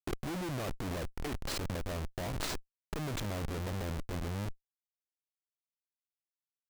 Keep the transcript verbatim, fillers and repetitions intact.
We need not be like pigs and have our thoughts come into my room a moment for me.